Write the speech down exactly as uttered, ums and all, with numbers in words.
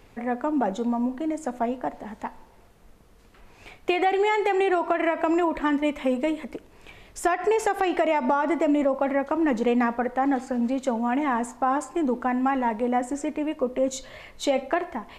રકમ બાજુમાં મૂકીને સફાઈ કરતા હતા। તે દરમિયાન તેમની રોકડ રકમની ઉઠાંતરી થઈ ગઈ હતી। શર્ટની સફાઈ કર્યા બાદ તેમની રોકડ રકમ નજરે ના પડતા નરસિંહજી ચૌહાણે આસપાસની દુકાનમાં લાગેલા સીસીટીવી ફૂટેજ ચેક કરતા